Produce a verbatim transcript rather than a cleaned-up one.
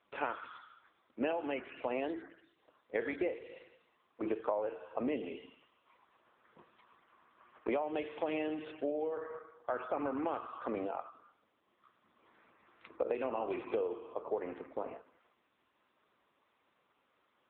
Mel makes plans every day. We just call it a menu. We all make plans for our summer months coming up, but they don't always go according to plan.